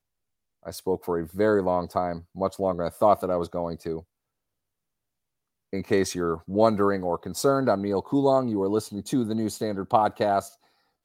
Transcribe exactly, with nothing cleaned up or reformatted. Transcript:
I spoke for a very long time, much longer than I thought that I was going to. In case you're wondering or concerned, I'm Neil Coulong. You are listening to the New Standard Podcast.